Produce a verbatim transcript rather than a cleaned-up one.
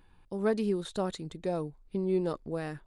Already he was starting to go, he knew not where.